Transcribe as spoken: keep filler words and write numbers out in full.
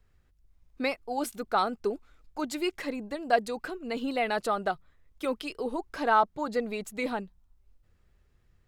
ਮੈਂ ਉਸ ਦੁਕਾਨ ਤੋਂ ਕੁੱਝ ਵੀ ਖ਼ਰੀਦਣ ਦਾ ਜੋਖ਼ਮ ਨਹੀਂ ਲੈਣਾ ਚਾਹੁੰਦਾ ਕਿਉਂਕਿ ਉਹ ਖ਼ਰਾਬ ਭੋਜਨ ਵੇਚਦੇ ਹਨ।